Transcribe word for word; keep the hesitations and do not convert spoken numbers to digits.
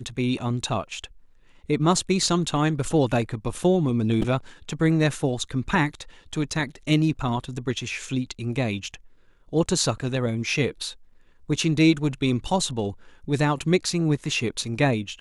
to be untouched. It must be some time before they could perform a manoeuvre to bring their force compact to attack any part of the British fleet engaged, or to succour their own ships, which indeed would be impossible without mixing with the ships engaged.